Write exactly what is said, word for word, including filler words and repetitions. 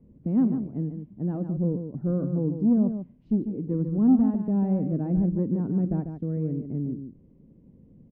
family, and and that was the whole her whole deal. She there was one bad guy that I had written out in my backstory, and and